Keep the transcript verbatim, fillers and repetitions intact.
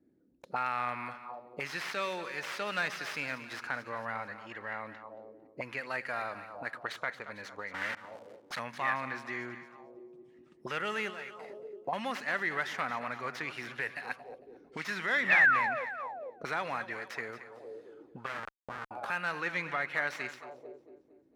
Um, it's just so it's so nice to see him just kind of go around and eat around and get like um like a perspective in his brain, right? So I'm following this dude. Literally, like almost every restaurant I want to go to, he's been at, which is very maddening because I want to do it too. But kind of living vicariously